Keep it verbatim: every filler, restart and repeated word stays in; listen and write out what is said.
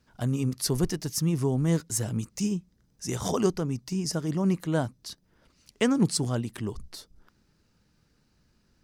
אני צובט את עצמי ואומר, זה אמיתי? זה יכול להיות אמיתי? זה הרי לא נקלט. אין לנו צורה לקלוט.